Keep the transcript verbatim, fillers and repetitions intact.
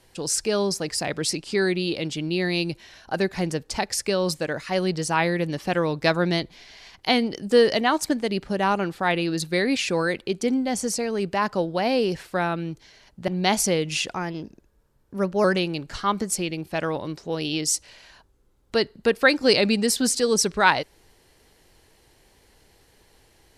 skills like cybersecurity, engineering, other kinds of tech skills that are highly desired in the federal government. And the announcement that he put out on Friday was very short. It didn't necessarily back away from the message on rewarding and compensating federal employees. But but frankly, I mean, this was still a surprise.